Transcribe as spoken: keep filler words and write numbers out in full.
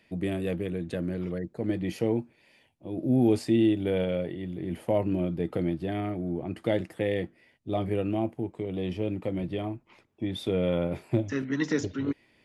ou bien il y avait le Jamel ouais, Comedy Show, où aussi il, euh, il, il forme des comédiens, ou en tout cas il crée l'environnement pour que les jeunes comédiens puissent euh, C'est venir s'exprimer.